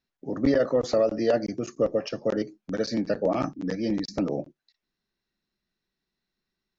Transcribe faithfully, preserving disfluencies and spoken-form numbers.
Urbiako zabaldia Gipuzkoako txokorik berezienetakoa begien ikusten dugu.